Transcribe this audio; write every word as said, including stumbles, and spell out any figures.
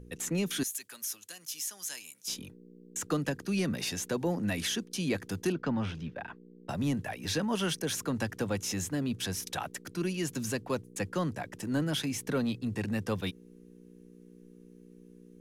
Nie wszyscy konsultanci są zajęci. Skontaktujemy się z Tobą najszybciej jak to tylko możliwe. Pamiętaj, że możesz też skontaktować się z nami przez czat, który jest w zakładce Kontakt na naszej stronie internetowej